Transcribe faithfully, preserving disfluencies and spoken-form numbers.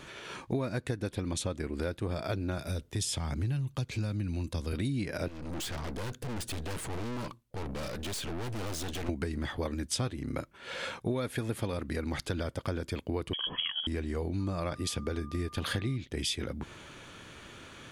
وأكدت المصادر ذاتها أن تسعة من القتلى من منتظري المساعدات تم استهدافهم قرب جسر وادي غزة جنوبي محور نتصاريم. وفي الضفة الغربية المحتلة اعتقلت القوات اليوم رئيس بلدية الخليل تيسير أبو